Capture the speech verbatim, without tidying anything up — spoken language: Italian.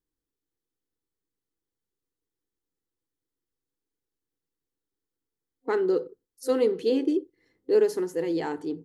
Quando sono in piedi, loro sono sdraiati.